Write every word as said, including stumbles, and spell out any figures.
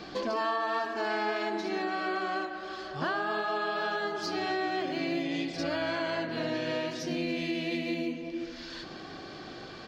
doth endure unto eternity.